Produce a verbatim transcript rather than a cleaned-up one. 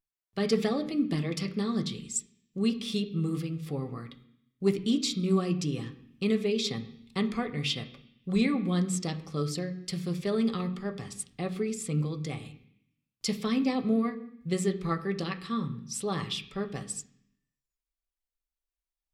By developing better technologies, we keep moving forward. With each new idea, innovation, and partnership, we're one step closer to fulfilling our purpose every single day. To find out more, visit parker dot com slash purpose.